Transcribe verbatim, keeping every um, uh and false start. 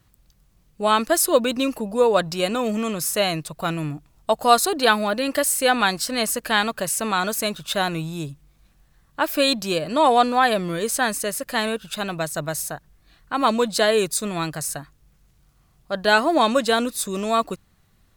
Wɔampɛ sɛ obedi nkoguo wɔ deɛ na ohunu no sɛ ntɔkwa no mu. Ɔkɔɔ so de ahoɔden kɛse mankyenee sekan no kɛse maa no san twitwaa no yie. Afei deɛ na ɔwɔ no ayɛ mmerɛ esiane sɛ sekan no atwitwa no basabasa ama mogya ɛretu no ankasa. Ɔdaa hɔ ma mogya no tuu no akɔ